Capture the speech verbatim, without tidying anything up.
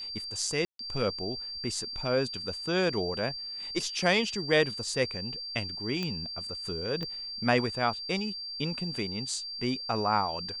if the said purple be supposed of the third order, its change to red of the second and green of the third may without any inconvenience be allowed.